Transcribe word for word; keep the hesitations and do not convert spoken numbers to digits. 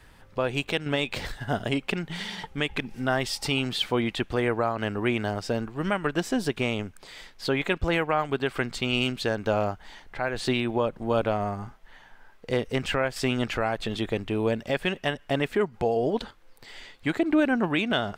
but he can make he can make nice teams for you to play around in arenas. And remember, this is a game, so you can play around with different teams and uh, try to see what what uh, interesting interactions you can do. And if it, and and if you're bold, you can do it in arena